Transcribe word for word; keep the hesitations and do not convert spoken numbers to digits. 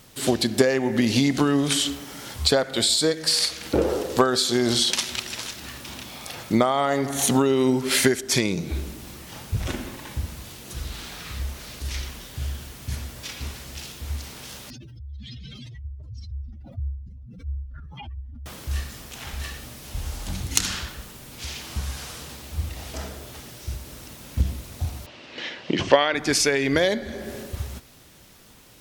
For today will be Hebrews chapter six, verses nine through fifteen. You find it, just say amen.